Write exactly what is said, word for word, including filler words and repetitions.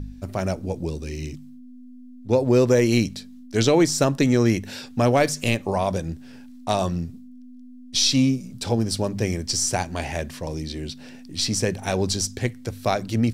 and find out what will they eat. What will they eat? There's always something you'll eat. My wife's Aunt Robin, um, she told me this one thing and it just sat in my head for all these years. She said, I will just pick the five, give me